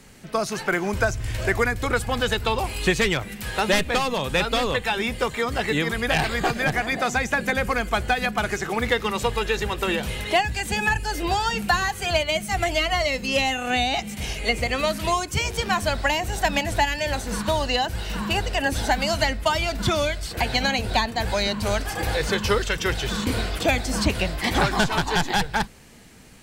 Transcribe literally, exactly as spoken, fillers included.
Todas sus preguntas. Recuerden, ¿tú respondes de todo? Sí, señor. De todo, de todo. Pecadito, ¿qué onda que tiene? Mira, Carlitos, mira, Carlitos, ahí está el teléfono en pantalla para que se comunique con nosotros, Jessy Montoya. Claro que sí, Marcos, muy fácil. En esa mañana de viernes les tenemos muchísimas sorpresas. También estarán en los estudios. Fíjate que nuestros amigos del Pollo Church, a quien no le encanta el Pollo Church. ¿Es el Church o Churches? Church's Chicken. Church's Chicken.